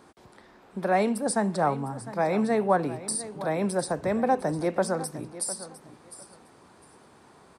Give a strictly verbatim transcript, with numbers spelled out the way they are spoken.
Raïms de Sant Jaume, raïms aigualits, raïms de setembre te'n llepes els dits.